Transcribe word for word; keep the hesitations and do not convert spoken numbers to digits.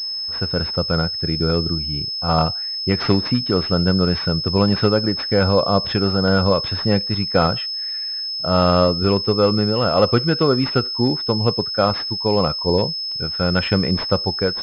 se Verstappena, který dojel druhý. A jak soucítil s Landem Norrisem, to bylo něco tak lidského a přirozeného a přesně jak ty říkáš, a bylo to velmi milé. Ale pojďme to ve výsledku v tomhle podcastu Kolo na kolo, v našem Instapocket